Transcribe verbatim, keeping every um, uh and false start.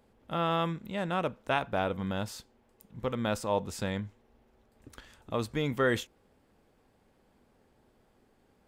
Um, yeah, not a, that bad of a mess, but a mess all the same. I was being very...